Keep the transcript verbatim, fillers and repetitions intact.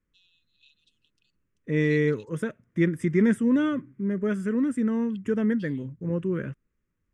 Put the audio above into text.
Eh, o sea, tien- si tienes una, me puedes hacer una, si no, yo también tengo, como tú veas.